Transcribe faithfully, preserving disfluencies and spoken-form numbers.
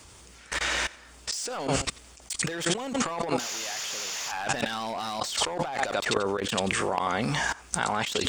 So, there's one problem that we actually have, and I'll, I'll scroll back up to our original drawing. I'll actually